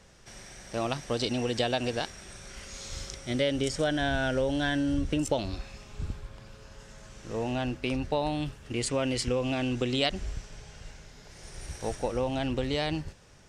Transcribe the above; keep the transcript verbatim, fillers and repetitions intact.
Tengoklah projek ni boleh jalan ke tak. And then this one uh, lowongan pingpong. Lowongan pingpong. This one is lowongan belian. Pokok lowongan belian.